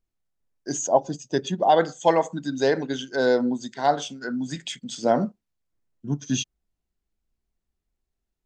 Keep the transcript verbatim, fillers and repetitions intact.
ist auch wichtig. Der Typ arbeitet voll oft mit demselben Regi äh, musikalischen äh, Musiktypen zusammen. Ludwig